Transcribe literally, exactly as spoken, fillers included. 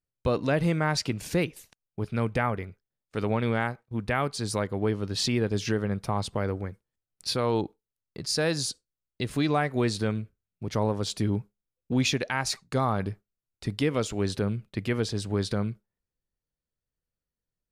But let him ask in faith, with no doubting. For the one who a- who doubts is like a wave of the sea that is driven and tossed by the wind. So it says, if we lack wisdom, which all of us do, we should ask God to give us wisdom, to give us his wisdom,